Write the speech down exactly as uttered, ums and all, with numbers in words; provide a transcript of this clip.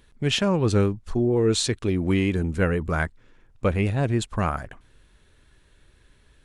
Michel was a poor, sickly weed and very black, but he had his pride.